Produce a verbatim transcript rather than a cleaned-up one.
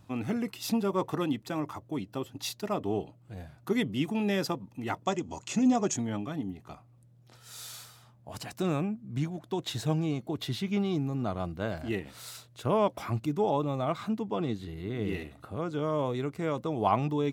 헨리 키신저가 그런 입장을 갖고 있다고 치더라도 네. 그게 미국 내에서 약발이 먹히느냐가 중요한 거 아닙니까? 어쨌든 미국도 지성이 있고 지식인이 있는 나라인데 예. 저 광기도 어느 날 한두 번이지 예. 그저 이렇게 어떤 왕도의